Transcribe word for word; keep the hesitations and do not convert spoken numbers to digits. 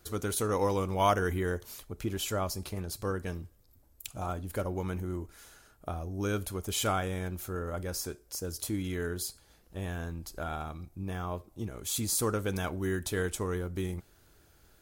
but there's sort of oil and water here with Peter Strauss and Candice Bergen. Uh, you've got a woman who uh, lived with the Cheyenne for, I guess it says two years. And um, now, you know, she's sort of in that weird territory of being